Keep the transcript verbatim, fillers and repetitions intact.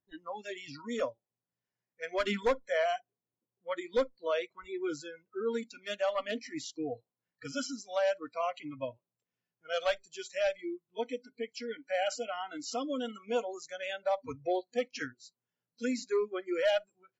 and know that he's real. And what he looked at, what he looked like when he was in early to mid-elementary school, because this is the lad we're talking about. And I'd like to just have you look at the picture and pass it on, and someone in the middle is going to end up with both pictures. Please do when you have